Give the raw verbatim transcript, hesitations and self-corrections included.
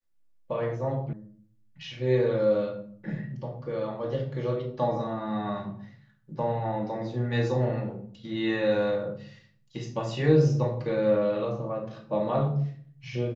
Par exemple, je vais euh, donc euh, on va dire que j'habite dans un dans, dans une maison qui est euh, qui est spacieuse, donc euh, là ça va être pas mal.